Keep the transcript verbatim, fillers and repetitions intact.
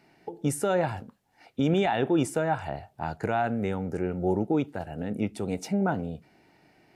있어야 할, 이미 알고 있어야 할 아, 그러한 내용들을 모르고 있다라는 일종의 책망이